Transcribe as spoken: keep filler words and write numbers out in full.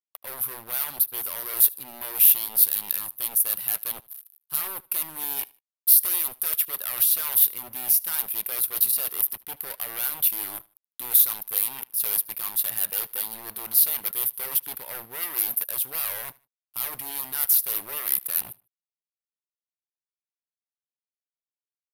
overwhelmed with all those emotions and, and things that happen, how can we stay in touch with ourselves in these times? Because what you said, if the people around you do something, so it becomes a habit, then you will do the same. But if those people are worried as well, how do you not stay worried then?